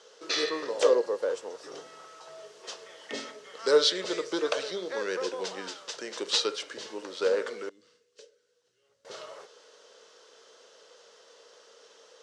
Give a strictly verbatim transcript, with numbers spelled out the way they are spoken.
Total professionals. There's even a bit of humor in it when you think of such people as Agnew.